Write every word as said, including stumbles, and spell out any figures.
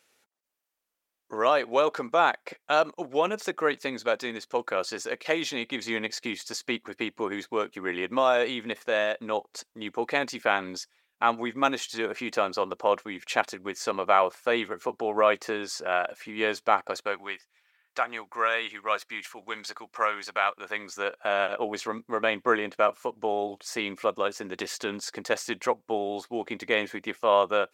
Right, welcome back. Um, one of the great things about doing this podcast is occasionally it gives you an excuse to speak with people whose work you really admire, even if they're not Newport County fans. And we've managed to do it a few times on the pod. We've chatted with some of our favourite football writers. Uh, a few years back, I spoke with Daniel Gray, who writes beautiful, whimsical prose about the things that uh, always re- remain brilliant about football, seeing floodlights in the distance, contested drop balls, walking to games with your father,